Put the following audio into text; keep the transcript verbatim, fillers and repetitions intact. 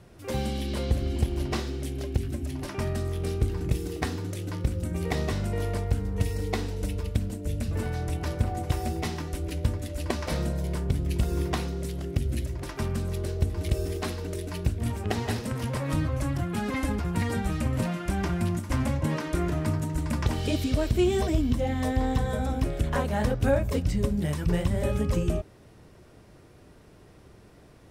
If you are feeling down, I got a perfect tune and a melody.